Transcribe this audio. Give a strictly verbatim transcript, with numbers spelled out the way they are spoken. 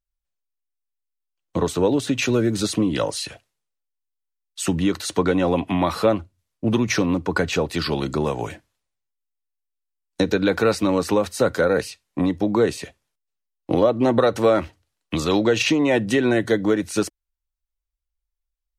Русоволосый человек засмеялся. Субъект с погонялом Махан удрученно покачал тяжелой головой. «Это для красного словца, карась, не пугайся. Ладно, братва, за угощение отдельное, как говорится,